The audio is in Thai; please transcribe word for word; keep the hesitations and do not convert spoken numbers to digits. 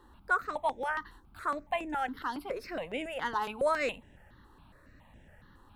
ก็เขาบอกว่าเขาไปนอนค้างเฉยๆไม่มีอะไรเว้ย